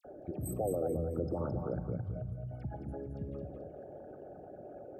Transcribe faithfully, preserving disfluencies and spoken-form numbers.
Following the mantra.